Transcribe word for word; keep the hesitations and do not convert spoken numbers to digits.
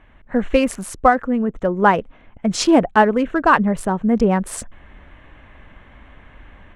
Her face was sparkling with delight, and she had utterly forgotten herself in the dance.